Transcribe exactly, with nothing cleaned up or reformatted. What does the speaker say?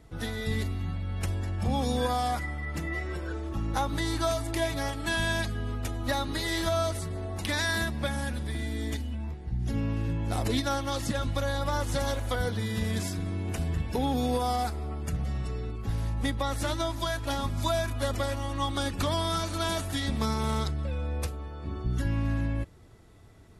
Amigos que gané y amigos que perdí. La vida no siempre va a ser feliz. Ua. Mi pasado fue tan fuerte, pero no me cojas lástima.